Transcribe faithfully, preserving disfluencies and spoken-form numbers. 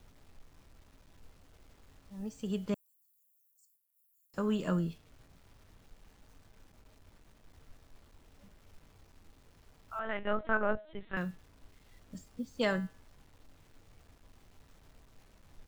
انا نفسي جدا قوي قوي. اه لا، الجو صعب اوي في الصيف فعلا، بس نفسي قوي.